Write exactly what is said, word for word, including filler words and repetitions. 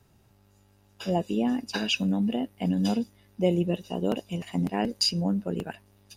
La vía lleva su nombre en honor del Libertador el General Simón Bolívar.